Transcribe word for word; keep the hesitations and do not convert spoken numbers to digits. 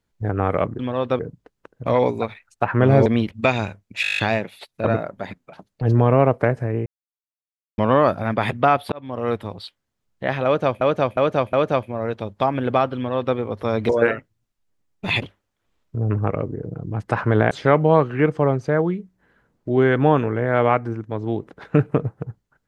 يا نهار ابيض الموضوع ده بجد. اه والله. استحملها هو ازاي؟ بحبها، مش عارف، بس طب انا بحبها. المرارة بتاعتها ايه؟ مرارة، انا بحبها بسبب مرارتها اصلا. هي حلاوتها وحلاوتها وحلاوتها وحلاوتها في مرارتها، الطعم اللي بعد المرارة ده بيبقى طيب هو ده. جامد. بحب. يا نهار ابيض، ما استحملهاش اشربها غير فرنساوي ومانو اللي هي بعد المظبوط.